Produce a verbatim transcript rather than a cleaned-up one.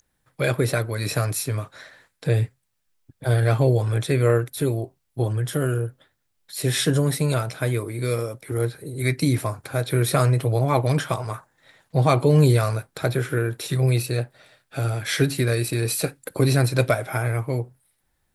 我也会下国际象棋嘛。对，嗯，然后我们这边儿就我们这儿，其实市中心啊，它有一个，比如说一个地方，它就是像那种文化广场嘛，文化宫一样的，它就是提供一些呃实体的一些象国际象棋的摆盘，然后